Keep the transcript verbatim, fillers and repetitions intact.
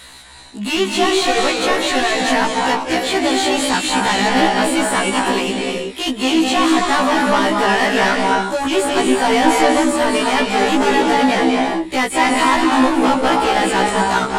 गीरच्या शेवटच्या क्षणांच्या प्रत्यक्षदर्शी साक्षीदाराने असे सांगितले की गीरच्या हातावर वार करणाऱ्या पोलीस अधिकाऱ्यांसोबत झालेल्या गोळीबारादरम्यान त्याचा ढाल म्हणून वापर केला जात होता।